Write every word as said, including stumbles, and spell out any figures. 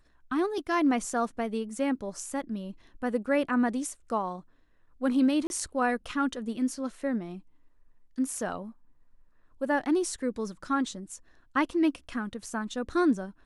I only guide myself by the example set me by the great Amadis of Gaul, when he made his squire Count of the Insula Firme. And so, without any scruples of conscience, I can make a Count of Sancho Panza,